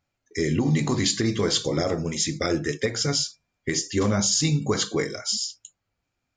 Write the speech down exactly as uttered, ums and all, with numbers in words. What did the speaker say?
El único distrito escolar municipal de Texas gestiona cinco escuelas.